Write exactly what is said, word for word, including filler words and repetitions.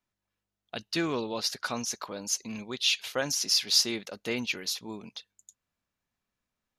A duel was the consequence, in which Francis received a dangerous wound.